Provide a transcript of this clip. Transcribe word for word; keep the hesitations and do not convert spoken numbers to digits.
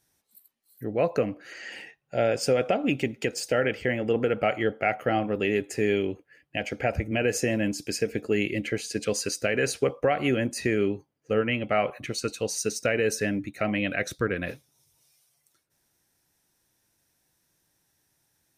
You're welcome. Uh, so I thought we could get started hearing a little bit about your background related to naturopathic medicine and specifically interstitial cystitis. What brought you into learning about interstitial cystitis and becoming an expert in it?